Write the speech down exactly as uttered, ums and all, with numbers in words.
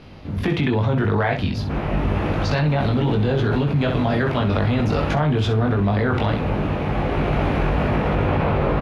fifty to one hundred Iraqis, standing out in the middle of the desert, looking up at my airplane with their hands up, trying to surrender my airplane.